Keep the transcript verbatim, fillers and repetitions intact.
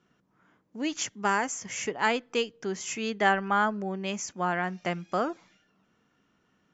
which bus should I take to Sri Darma Muneeswaran Temple?